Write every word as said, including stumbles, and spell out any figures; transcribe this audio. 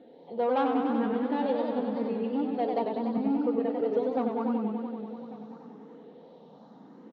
Da un lato fondamentale da un punto di vista è l'arte unico che rappresenta un monumento.